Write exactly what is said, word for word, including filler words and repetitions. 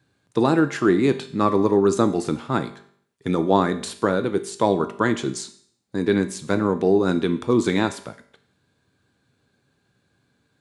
The latter tree it not a little resembles in height, in the wide spread of its stalwart branches, and in its venerable and imposing aspect.